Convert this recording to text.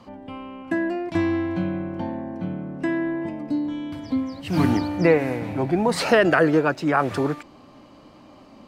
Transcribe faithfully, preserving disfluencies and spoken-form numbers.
신부님, 네. 여긴 뭐 새 날개같이 양쪽으로